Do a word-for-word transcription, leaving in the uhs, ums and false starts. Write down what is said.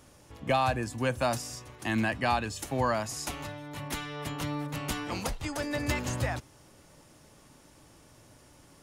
God is with us and that God is for us. I'm with you in the next step.